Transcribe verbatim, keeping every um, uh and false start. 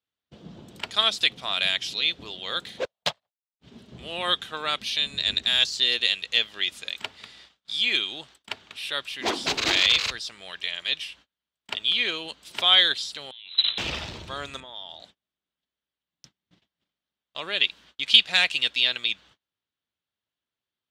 Caustic Pot, actually, will work. More corruption and acid and everything. You, Sharpshooter Spray for some more damage. And you, Firestorm. Burn them all. Already. You keep hacking at the enemy